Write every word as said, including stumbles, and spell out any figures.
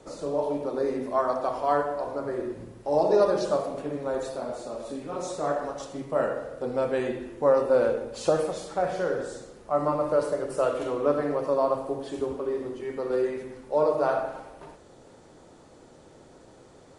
So what we believe are at the heart of maybe all the other stuff, including lifestyle stuff. So you've got to start much deeper than maybe where the surface pressures are manifesting itself. You know, living with a lot of folks who don't believe what you believe, all of that.